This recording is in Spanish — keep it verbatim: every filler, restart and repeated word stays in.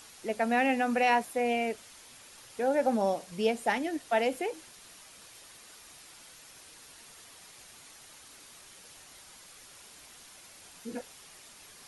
Le cambiaron el nombre hace, creo que como diez años, me parece.